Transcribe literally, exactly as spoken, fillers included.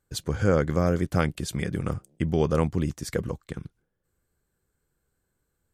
på högvarv i tankesmedjorna i båda de politiska blocken.